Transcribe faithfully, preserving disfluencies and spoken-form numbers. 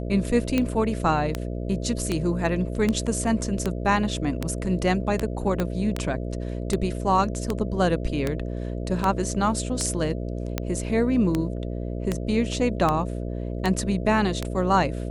In fifteen forty-five, a gypsy who had infringed the sentence of banishment was condemned by the court of Utrecht to be flogged till the blood appeared, to have his nostrils slit, his hair removed, his beard shaved off, and to be banished for life.